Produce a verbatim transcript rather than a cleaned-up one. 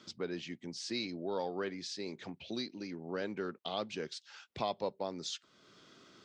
But as you can see, we're already seeing completely rendered objects pop up on the screen.